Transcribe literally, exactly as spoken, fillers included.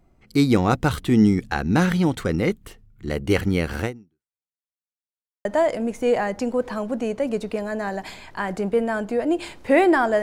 ayant appartenu à Marie-Antoinette, la dernière reine.